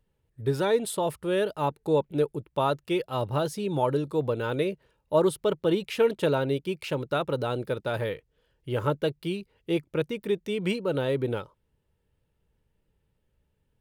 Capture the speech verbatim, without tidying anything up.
Design software आपको अपने उत्पाद के आभासी मॉडल को बनाने और उस पर परीक्षण चलाने की क्षमता प्रदान करता है, यहाँ तक कि एक प्रतिकृति भी बनाए बिना।